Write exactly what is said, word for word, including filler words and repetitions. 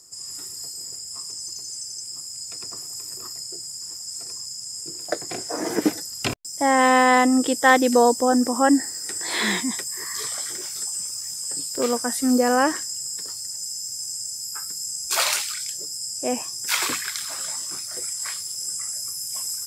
Dan kita di bawah pohon-pohon. Tuh lokasi menjala. Oke.